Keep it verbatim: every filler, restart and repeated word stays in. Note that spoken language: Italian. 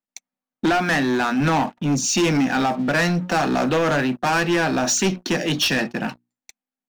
La mella no, insieme alla brenta, la dora riparia, la secchia, eccetera.